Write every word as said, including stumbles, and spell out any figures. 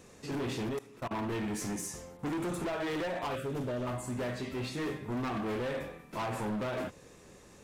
işlemi tamamlayabilirsiniz. Bluetooth klavye ile iPhone'un bağlantısı gerçekleşti. Bundan böyle iPhone'da